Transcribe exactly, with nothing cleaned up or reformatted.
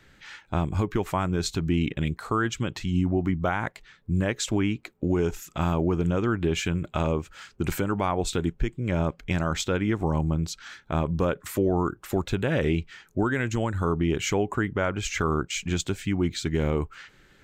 Um, hope you'll find this to be an encouragement to you. We'll be back next week with uh, with another edition of the Defender Bible Study, picking up in our study of Romans. Uh, but for for today, we're going to join Herbie at Shoal Creek Baptist Church just a few weeks ago.